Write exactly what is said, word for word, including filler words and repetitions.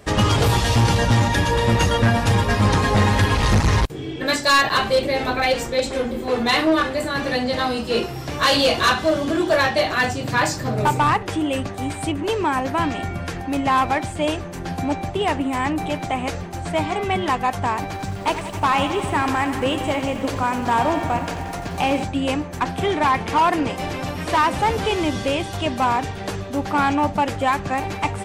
नमस्कार, आप देख रहे हैं मकड़ा एक्सप्रेस चौबीस। मैं हूं आपके साथ रंजना उइके। आइए आपको रूबरू कराते हैं आज की खास खबरों। धनबाद जिले की सिवनी मालवा में मिलावट से मुक्ति अभियान के तहत शहर में लगातार एक्सपायरी सामान बेच रहे दुकानदारों पर एसडीएम अखिल राठौर ने शासन के निर्देश के बाद दुकानों पर जाकर